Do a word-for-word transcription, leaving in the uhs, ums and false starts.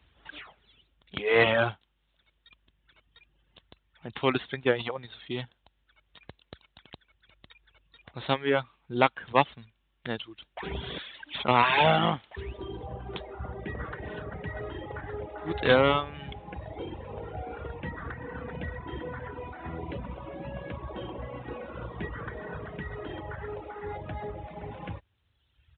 Yeah. Ein tolles bringt ja eigentlich auch nicht so viel. Was haben wir? Lackwaffen. Na gut. Ah. Gut, ähm.